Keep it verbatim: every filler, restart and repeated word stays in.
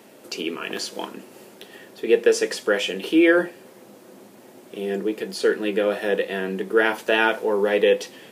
t minus one. So we get this expression here, and we could certainly go ahead and graph that or write it